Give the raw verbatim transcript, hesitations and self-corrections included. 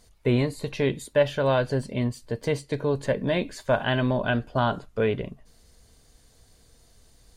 The institute specializes in statistical techniques for animal and plant breeding.